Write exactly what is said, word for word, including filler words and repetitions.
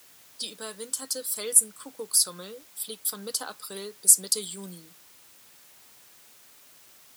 Die überwinterte Felsen-Kuckuckshummel fliegt von Mitte April bis Mitte Juni.